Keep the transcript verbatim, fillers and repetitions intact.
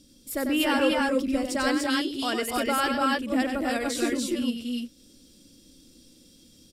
سبھی آروپیوں کی پہچان کی اور اس کے بعد ان کی دھر پکڑ شروع کی۔